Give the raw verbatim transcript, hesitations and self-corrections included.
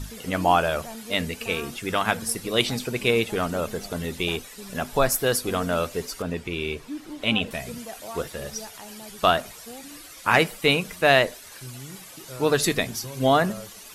in Yamato in the cage. We don't have the stipulations for the cage. We don't know if it's going to be an apuestas. We don't know if it's going to be anything with this. But I think that, well, there's two things. One,